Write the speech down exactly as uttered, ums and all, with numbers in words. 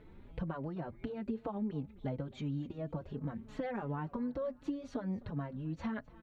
同埋會由邊一啲方面嚟到注意呢一個貼文。Sarah 話咁多資訊同埋預測，